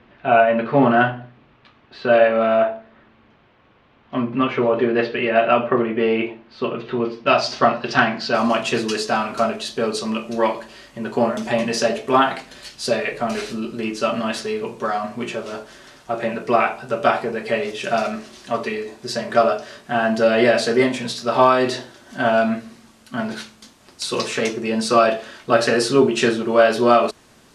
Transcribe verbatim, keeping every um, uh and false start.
uh, in the corner. So uh, I'm not sure what I'll do with this, but yeah, that'll probably be sort of towards, that's the front of the tank, so I might chisel this down and kind of just build some little rock in the corner and paint this edge black, so it kind of leads up nicely, or brown, whichever I paint the black, the back of the cage, um, I'll do the same colour. And uh, yeah, so the entrance to the hide, um, and the sort of shape of the inside, like I said, this will all be chiselled away as well.